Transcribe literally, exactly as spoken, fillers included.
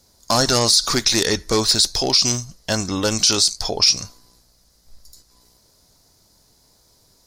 Idas quickly ate both his portion and Lynch's portion.